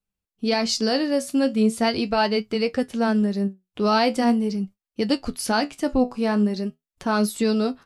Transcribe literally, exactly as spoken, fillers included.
Yaşlılar arasında dinsel ibadetlere katılanların, dua edenlerin ya da kutsal kitap okuyanların tansiyonu